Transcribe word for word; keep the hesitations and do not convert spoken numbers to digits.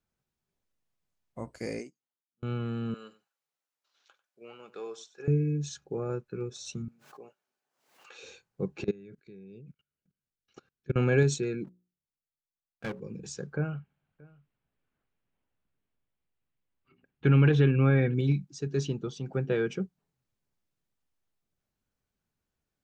Ok. Mm, uno, dos, tres, cuatro, cinco. Ok, ok. Tu número es el... A ver, ¿dónde está acá? Tu número es el nueve mil setecientos cincuenta y ocho.